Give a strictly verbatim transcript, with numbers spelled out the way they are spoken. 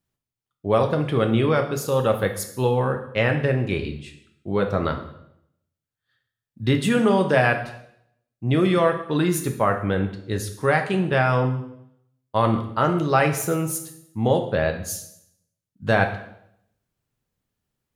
Welcome to a new episode of Explore and Engage with Anna. Did you know that New York Police Department is cracking down on unlicensed mopeds that